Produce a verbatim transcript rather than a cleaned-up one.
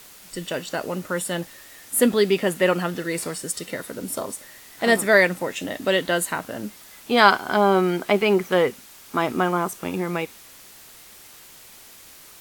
to judge that one person simply because they don't have the resources to care for themselves. And that's very unfortunate, but it does happen. Yeah, um, I think that my, my last point here might